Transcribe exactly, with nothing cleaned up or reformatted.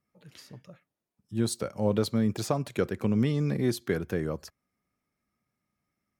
Lite sånt där. Just det. Och det som är intressant tycker jag att ekonomin i spelet är ju att